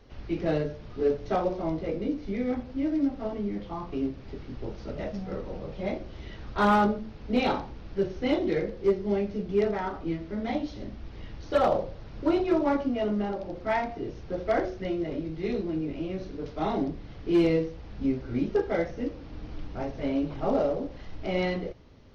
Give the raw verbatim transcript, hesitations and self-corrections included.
Because with telephone techniques, you're using the phone and you're talking to people, so that's verbal, okay? Um, now, the sender is going to give out information. So, when you're working in a medical practice, the first thing that you do when you answer the phone is you greet the person by saying hello, and